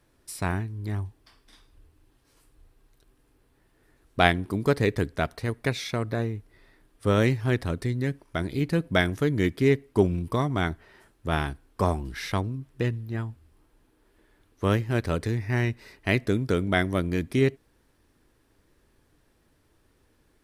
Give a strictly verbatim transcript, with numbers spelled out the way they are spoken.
xa nhau. Bạn cũng có thể thực tập theo cách sau đây. Với hơi thở thứ nhất, bạn ý thức bạn với người kia cùng có mặt và còn sống bên nhau. Với hơi thở thứ hai, hãy tưởng tượng bạn và người kia